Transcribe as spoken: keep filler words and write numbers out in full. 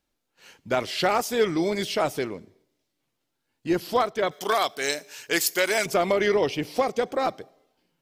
Dar șase luni, șase luni. E foarte aproape experiența Mării Roșii, foarte aproape.